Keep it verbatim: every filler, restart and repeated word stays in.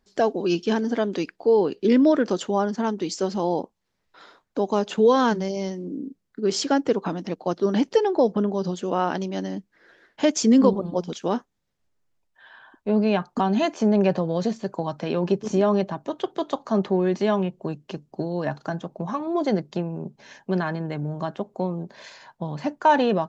있다고 얘기하는 사람도 있고 일몰을 더 좋아하는 사람도 있어서 너가 좋아하는 그 시간대로 가면 될 것 같아. 너는 해 뜨는 거 보는 거 더 좋아? 아니면은 해 지는 거 보는 거 더 음, 좋아? 여기 약간 해 지는 게 더 멋있을 것 같아. 여기 음, 지형이 다 뾰족뾰족한 돌 지형 있고 있겠고, 약간 조금 황무지 느낌은 아닌데, 뭔가 조금, 어, 색깔이 막